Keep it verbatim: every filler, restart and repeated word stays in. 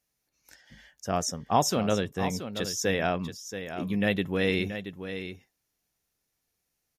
It's awesome. Also, awesome. another thing, also another just thing, say, um, just say, um, United Way, United Way.